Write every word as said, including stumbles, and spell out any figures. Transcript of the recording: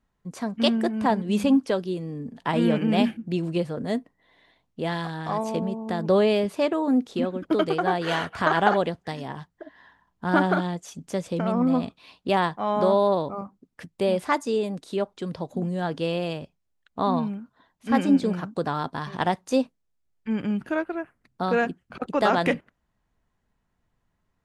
참 깨끗한 음, 위생적인 음, 아이였네, 음. 미국에서는. 야, 재밌다. 어, 너의 새로운 기억을 또 내가, 야, 다 알아버렸다, 야. 아, 진짜 재밌네. 어, 야, 어, 너 어, 그때 응, 사진 기억 좀 더 공유하게, 어, 응, 응, 사진 응, 좀 응, 갖고 나와봐. 응, 알았지? 응, 응. 그래, 그래. 어, 그래. 이, 갖고 이따 만, 나올게.